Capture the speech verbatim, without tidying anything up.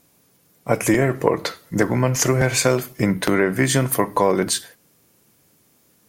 At the airport, the woman threw herself into revision for college.